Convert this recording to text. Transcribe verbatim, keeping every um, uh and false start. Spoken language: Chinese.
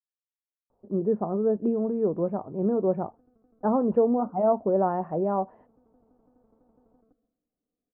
你对房子的利用率有多少？也没有多少。然后你周末还要回来，还要